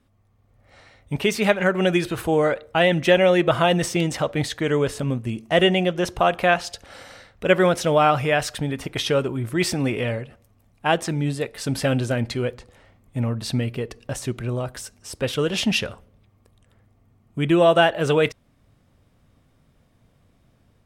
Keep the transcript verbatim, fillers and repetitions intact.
In case you haven't heard one of these before, I am generally behind the scenes helping Scooter with some of the editing of this podcast, but every once in a while he asks me to take a show that we've recently aired, add some music, some sound design to it, in order to make it a Super Deluxe Special Edition show. We do all that as a way to